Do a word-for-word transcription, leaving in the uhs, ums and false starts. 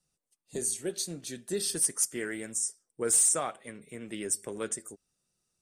His rich and judicious experience was sought in India's political life.